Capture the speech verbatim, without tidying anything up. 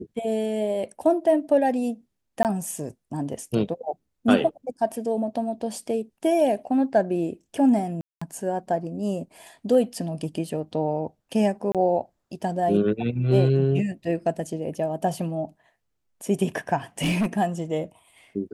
で、コンテンポラリーダンスなんですうん。けど、日本はい。で活動をもともとしていて、この度、去年夏あたりに、ドイツの劇場と契約をいただういたので、移ーん。住という形で、じゃあ私もついていくかという感じで、